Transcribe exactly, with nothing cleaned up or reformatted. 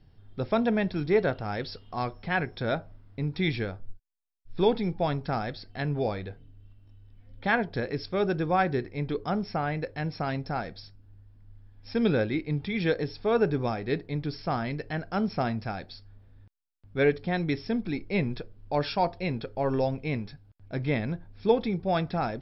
The fundamental data types are character, integer, floating point types, and void. Character is further divided into unsigned and signed types. Similarly, integer is further divided into signed and unsigned types, where it can be simply int or short int or long int. Again, floating point types